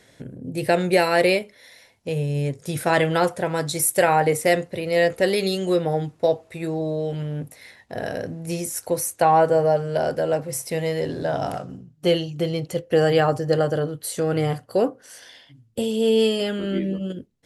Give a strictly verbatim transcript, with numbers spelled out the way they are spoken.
di cambiare e di fare un'altra magistrale, sempre inerente alle lingue, ma un po' più mh, eh, discostata dal- dalla questione del- del- dell'interpretariato e della traduzione, ecco. E, Ho capito. mh,